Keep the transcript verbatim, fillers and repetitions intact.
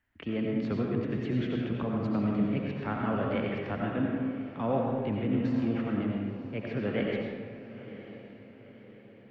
Klienten zurück ins Beziehungsstück zu kommen, und zwar mit dem Ex-Partner oder der Ex-Partnerin, auch dem Bindungsstil von dem Ex oder der Ex